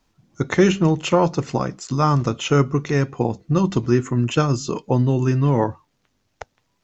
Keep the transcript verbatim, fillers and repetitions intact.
Occasional charter flights land at Sherbrooke Airport, notably from Jazz or Nolinor.